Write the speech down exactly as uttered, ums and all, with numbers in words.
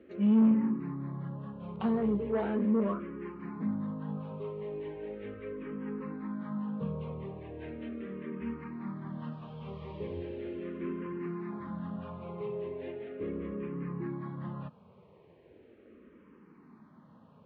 And one more.